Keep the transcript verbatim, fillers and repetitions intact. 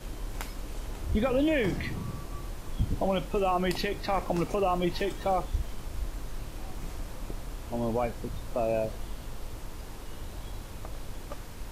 You got the nuke? I'm gonna put that on me TikTok. I'm gonna put that on me TikTok. I'm gonna wait for it to play out.